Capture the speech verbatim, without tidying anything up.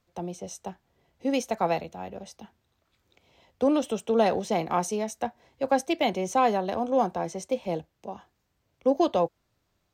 hyvistä kaveritaidoista. Tunnustus tulee usein asiasta, joka stipendin saajalle on luontaisesti helppoa. Lukutoukka